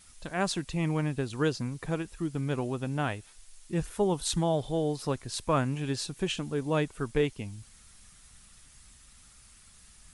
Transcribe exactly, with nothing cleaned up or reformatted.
To ascertain when it has risen, cut it through the middle with a knife. If full of small holes like a sponge, it is sufficiently light for baking.